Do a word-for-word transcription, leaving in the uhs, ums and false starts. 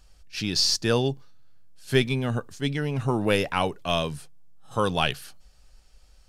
She is still figuring her, figuring her way out of her life.